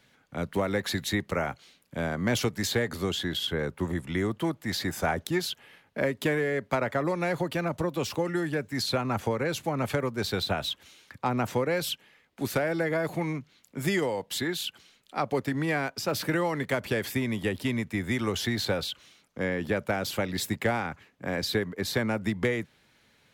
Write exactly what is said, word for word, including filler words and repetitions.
του Αλέξη Τσίπρα μέσω της έκδοσης του βιβλίου του, της Ιθάκης, και παρακαλώ να έχω και ένα πρώτο σχόλιο για τις αναφορές που αναφέρονται σε εσάς. Αναφορές που θα έλεγα έχουν δύο όψεις. Από τη μία σας χρεώνει κάποια ευθύνη για εκείνη τη δήλωσή σας ε, για τα ασφαλιστικά ε, σε, σε ένα debate